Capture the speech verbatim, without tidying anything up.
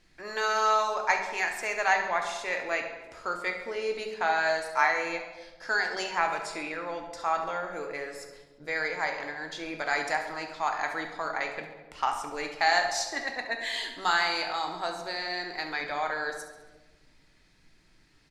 No, I can't say that I watched it like perfectly because I currently have a two-year-old toddler who is very high energy, but I definitely caught every part I could possibly catch. My um, husband and my daughters